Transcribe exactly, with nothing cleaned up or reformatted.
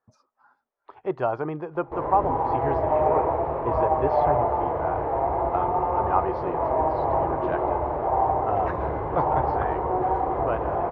It does. I mean, the, the, the problem, see, here's the deal, is that this type of feedback, um, I mean, obviously it's, it's to be rejected, um, that's what I'm saying, but uh,